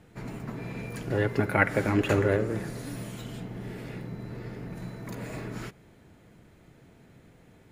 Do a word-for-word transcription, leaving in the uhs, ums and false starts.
अरे अपना काट का काम चल रहा है भाई।